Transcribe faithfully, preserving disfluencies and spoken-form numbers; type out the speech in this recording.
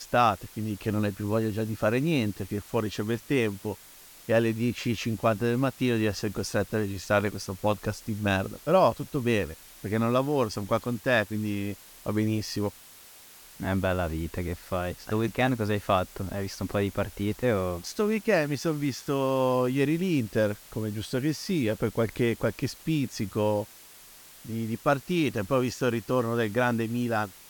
estate, quindi che non hai più voglia già di fare niente, che fuori c'è bel tempo, e alle dieci e cinquanta del mattino di essere costretto a registrare questo podcast di merda. Però tutto bene, perché non lavoro, sono qua con te, quindi va benissimo. È bella vita che fai. Sto weekend cosa hai fatto? Hai visto un po' di partite o... Sto weekend mi sono visto ieri l'Inter, come giusto che sia, per qualche, qualche spizzico di, di partite, poi ho visto il ritorno del grande Milan